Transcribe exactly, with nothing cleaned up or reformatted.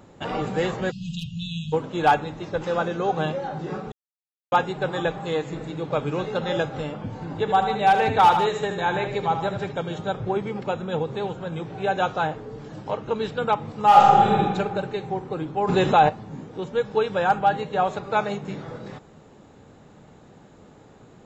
इस देश में वोट की राजनीति करने वाले लोग हैं, बाजी करने लगते हैं, ऐसी चीजों का विरोध करने लगते हैं। ये माननीय न्यायालय का आदेश है, न्यायालय के माध्यम से कमिश्नर कोई भी मुकदमे होते हैं उसमें नियुक्त किया जाता है और कमिश्नर अपना निरीक्षण करके कोर्ट को रिपोर्ट देता है, तो उसमें कोई बयानबाजी की आवश्यकता नहीं थी।